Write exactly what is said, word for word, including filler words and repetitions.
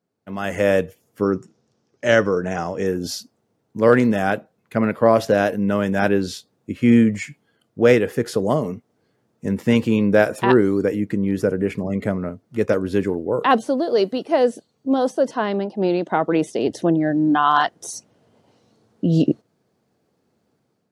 in my head forever now is learning that, coming across that, and knowing that is a huge way to fix a loan, and thinking that through, that you can use that additional income to get that residual to work. Absolutely. Because most of the time in community property states, when you're not, you,